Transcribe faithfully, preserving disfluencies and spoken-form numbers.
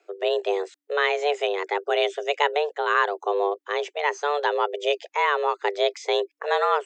bem intenso. Mas enfim, até por isso fica bem claro como a inspiração da Moby Dick é a Mocha Dixon. A menor